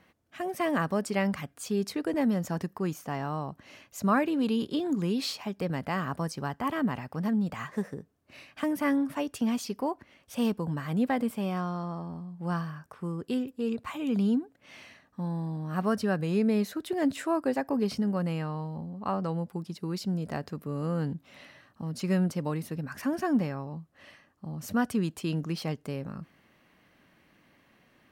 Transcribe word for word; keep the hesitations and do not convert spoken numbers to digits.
항상 아버지랑 같이 출근하면서 듣고 있어요. Smarty Weedy English 할 때마다 아버지와 따라 말하곤 합니다. 흐흐. 항상 파이팅 하시고 새해 복 많이 받으세요. 와, 구일일팔 님. 어, 아버지와 매일매일 소중한 추억을 쌓고 계시는 거네요. 아, 너무 보기 좋으십니다, 두 분. 어, 지금 제 머릿속에 막 상상돼요. 어, 스마트 위티 잉글리시 할 때 막